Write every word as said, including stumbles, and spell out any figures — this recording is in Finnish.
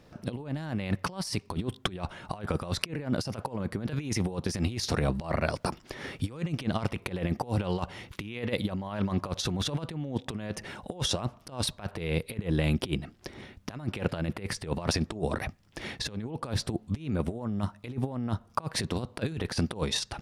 Luen ääneen klassikkojuttuja aikakauskirjan satakolmekymmentäviisivuotisen historian varrelta. Joidenkin artikkeleiden kohdalla tiede ja maailmankatsomus ovat jo muuttuneet, osa taas pätee edelleenkin. Tämänkertainen teksti on varsin tuore. Se on julkaistu viime vuonna, eli vuonna kaksituhattayhdeksäntoista.